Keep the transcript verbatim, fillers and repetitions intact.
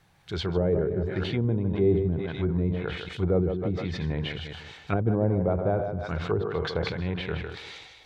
as a writer is the human engagement with nature, with other species in nature. And I've been writing about that since my first book, Second Nature.